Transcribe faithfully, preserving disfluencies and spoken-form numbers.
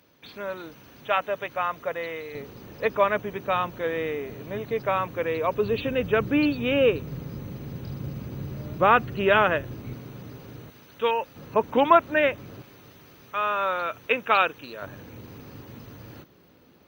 Charter पे काम करे, इकोनॉमी पे काम करे, मिलके काम करे। ऑपोजिशन ने जब भी ये बात किया है तो हुकूमत ने आ, इनकार किया है।